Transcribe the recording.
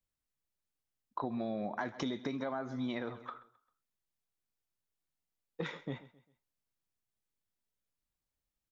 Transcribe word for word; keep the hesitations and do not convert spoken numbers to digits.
como al que le tenga más miedo.